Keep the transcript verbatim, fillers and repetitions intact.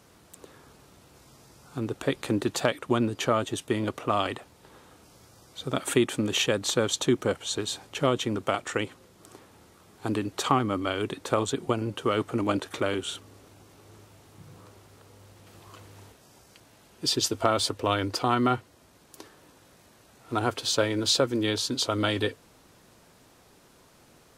and the pick can detect when the charge is being applied. So that feed from the shed serves two purposes: charging the battery, and in timer mode it tells it when to open and when to close. This is the power supply and timer, and I have to say, in the seven years since I made it,